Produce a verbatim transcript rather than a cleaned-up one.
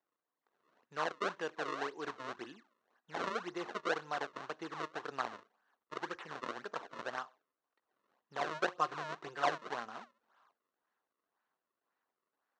Northern ടെറിട്ടറിയിലെ ഒരു ദ്വീപിൽ നൂറ് വിദേശ പൗരന്മാരെ കണ്ടെത്തിയതിനെ തുടർന്നാണ് പ്രതിപക്ഷ നേതാവിന്റെ പ്രസ്താവന. നവംബർ പതിനൊന്ന് തിങ്കളാഴ്ചയാണ്